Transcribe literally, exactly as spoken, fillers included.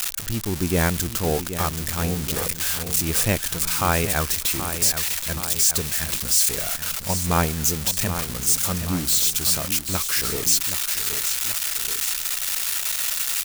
People began to talk unkindly of the effect of high altitudes and distant atmosphere on minds and temperaments unused to such luxuries.